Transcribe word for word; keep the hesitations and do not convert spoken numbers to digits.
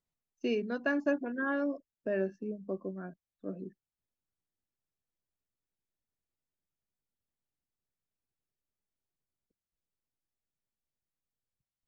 Sí, no tan sazonado, pero sí un poco más rojizo.